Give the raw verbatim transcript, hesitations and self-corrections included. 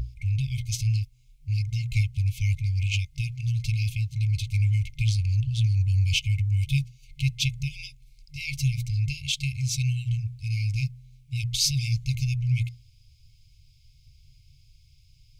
Onun da arkasında maddi kayıpların farkına varacaklar. Bunların telafi edilemeyeceklerini gördükleri zaman da o zaman bambaşka bir boyuta geçecekler ama diğer taraftan da işte insanoğlunun herhalde yapısı hayatta kalabilmek